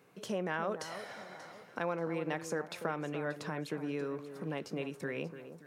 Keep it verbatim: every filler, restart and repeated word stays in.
came out. I want to read an excerpt from a New York Times review from nineteen eighty-three.